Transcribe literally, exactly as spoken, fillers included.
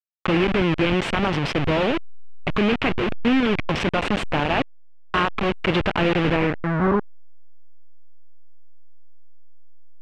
ako jeden deň sama so sebou, ako nechať iných o seba sa starať, a keďže to ajurveda je